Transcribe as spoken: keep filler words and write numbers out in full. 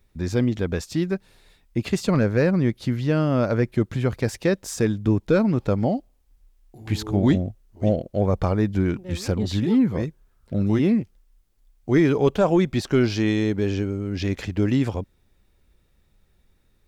des Amis de la Bastide, et Christian Lavergne qui vient avec plusieurs casquettes, celle d'auteur notamment, puisqu'on oui, on, oui. On, on va parler de, du oui, Salon du sûr. Livre. Oui. On oui. y est. Oui, auteur, oui, puisque j'ai, ben, j'ai, j'ai écrit deux livres.